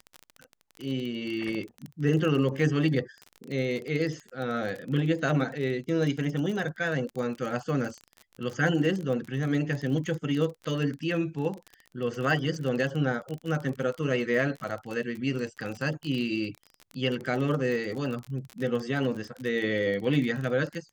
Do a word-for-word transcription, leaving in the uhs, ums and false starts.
y dentro de lo que es Bolivia. Eh, es, ah, Bolivia está, ma- eh, tiene una diferencia muy marcada en cuanto a las zonas. Los Andes, donde precisamente hace mucho frío todo el tiempo, los valles, donde hace una, una temperatura ideal para poder vivir, descansar, y, y el calor de, bueno, de los llanos de, Sa- de Bolivia. La verdad es que es